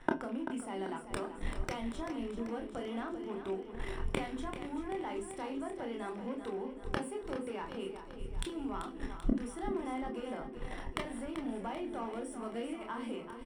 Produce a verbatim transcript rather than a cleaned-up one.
कमी दिसायला लागतं, त्यांच्या मेंदूवर परिणाम होतो, त्यांच्या पूर्ण लाईफस्टाईलवर परिणाम होतो, तसे तोटे आहेत. किंवा दुसरं म्हणायला गेलं तर जे मोबाईल टॉवर्स वगैरे आहेत